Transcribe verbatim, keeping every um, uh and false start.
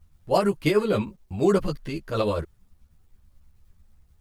వారు కేవలం మూఢభక్తి కలవారు.